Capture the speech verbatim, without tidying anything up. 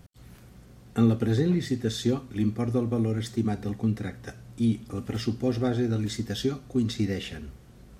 En la present licitació, l'import del valor estimat del contracte i el pressupost base de licitació coincideixen.